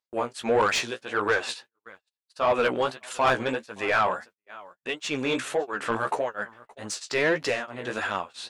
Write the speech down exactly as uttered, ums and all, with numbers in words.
Once more she lifted her wrist, saw that it wanted five minutes of the hour. Then she leaned forward from her corner and stared down into the house.